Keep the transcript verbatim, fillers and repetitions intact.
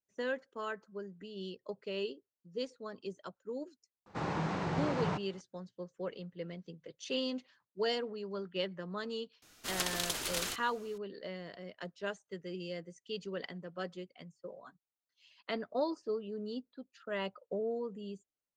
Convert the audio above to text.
Third part will be, okay, this one is approved. Who will be responsible for implementing the change? Where we will get the money? Uh, uh, how we will uh, adjust the uh, the schedule and the budget and so on. And also, you need to track all these